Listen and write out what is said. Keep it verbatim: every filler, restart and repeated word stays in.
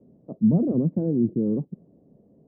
برّه مثلًا أنتِ لو رُحتِ